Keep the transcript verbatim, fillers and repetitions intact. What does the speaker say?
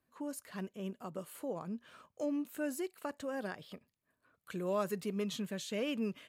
Kurs kann ein aber fahren, um für sich was zu erreichen. Klar sind die Menschen verschieden,